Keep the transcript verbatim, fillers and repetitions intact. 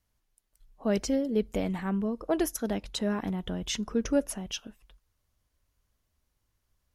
Heute lebt er in Hamburg und ist Redakteur einer deutschen Kulturzeitschrift.